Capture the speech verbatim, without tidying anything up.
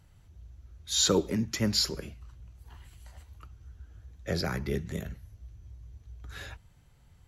so intensely as I did then.